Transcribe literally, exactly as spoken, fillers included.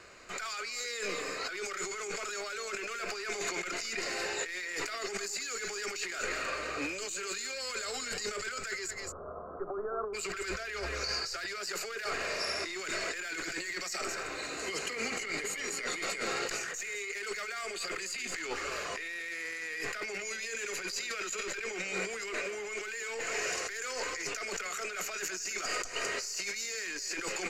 Estaba bien, habíamos recuperado un par de balones, no la podíamos convertir, eh, estaba convencido que podíamos llegar. No se nos dio, la última pelota que, que, que podía dar un suplementario salió hacia afuera y bueno, era lo que tenía que pasar. Costó mucho en defensa, Cristian. Sí, es lo que hablábamos al principio. Eh, estamos muy bien en ofensiva, nosotros tenemos muy, muy buen goleo, pero estamos trabajando en la fase defensiva. Si bien se nos